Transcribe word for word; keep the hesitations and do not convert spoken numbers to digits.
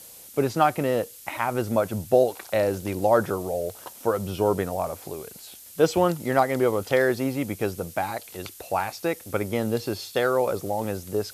but it's not gonna have as much bulk as the larger roll for absorbing a lot of fluids. This one, you're not gonna be able to tear as easy because the back is plastic, but again, this is sterile as long as this